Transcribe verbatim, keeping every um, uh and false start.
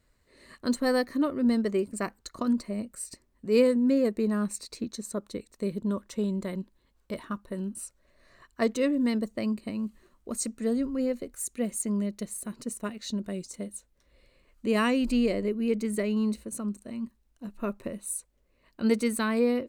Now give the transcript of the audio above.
And while I cannot remember the exact context, they may have been asked to teach a subject they had not trained in. It happens. I do remember thinking, what a brilliant way of expressing their dissatisfaction about it. The idea that we are designed for something, a purpose, and the desire